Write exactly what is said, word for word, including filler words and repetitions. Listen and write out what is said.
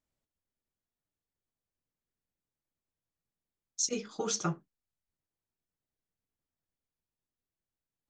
Sí, justo.